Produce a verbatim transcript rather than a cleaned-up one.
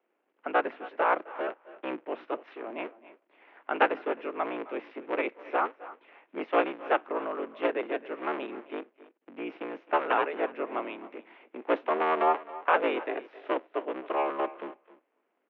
andate su Start, Impostazioni, andate su Aggiornamento e Sicurezza, visualizza cronologia degli aggiornamenti, disinstallare gli aggiornamenti. In questo modo avete sotto controllo tutti